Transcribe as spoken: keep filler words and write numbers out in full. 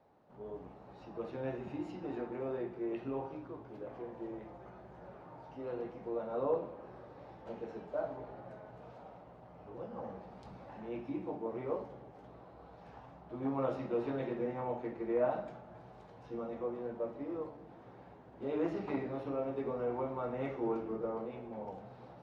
Por situaciones difíciles, yo creo de que es lógico que la gente quiera el equipo ganador, hay que aceptarlo. Pero bueno, mi equipo corrió, tuvimos las situaciones que teníamos que crear, se manejó bien el partido, y hay veces que no solamente con el buen manejo o el protagonismo